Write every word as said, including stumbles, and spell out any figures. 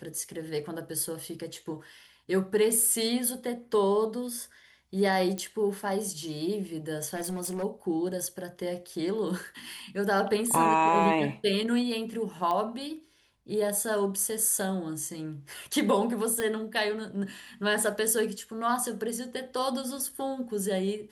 pra descrever quando a pessoa fica tipo, eu preciso ter todos, e aí, tipo, faz dívidas, faz umas loucuras pra ter aquilo. Eu tava pensando que a linha Ai, tênue entre o hobby e essa obsessão, assim. Que bom que você não caiu, no- não é essa pessoa que, tipo, nossa, eu preciso ter todos os Funkos, e aí